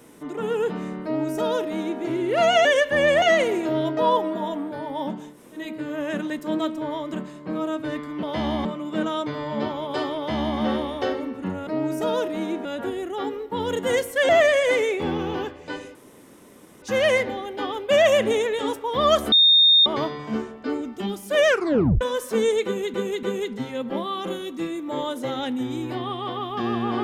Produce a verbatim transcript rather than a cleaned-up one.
Vous arrivez, un bon moment, les cœurs les temps d'attendre, car avec ma nouvelle amant, vous arrivez des remparts d'essai, j'ai mon ami Lilian Spost, nous danserons aussi, boire du Manzanilla.